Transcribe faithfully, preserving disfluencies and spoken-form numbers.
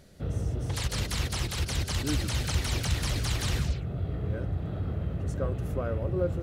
Yeah. Just going to fly around a little.